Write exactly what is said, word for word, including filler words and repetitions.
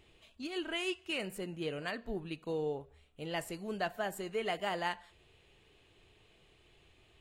y el rey que encendieron al público. En la segunda fase de la gala,